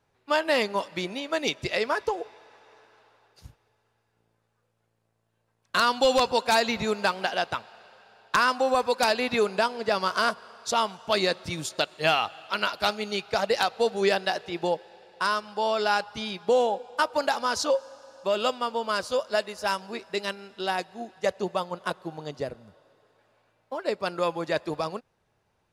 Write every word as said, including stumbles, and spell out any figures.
Menengok bini menitik air mata. Ambo berapa kali diundang tak datang. Ambo berapa kali diundang jamaah sampai hati ustaz. Ya, anak kami nikah dek apa buyan tak tiba. Ambo lah tiba. Apa tak masuk? Belum ambo masuk lah disambut dengan lagu Jatuh Bangun Aku Mengejarmu. Oh dari pandu ambo jatuh bangun.